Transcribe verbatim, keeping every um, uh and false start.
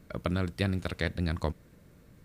penelitian yang terkait dengan kom-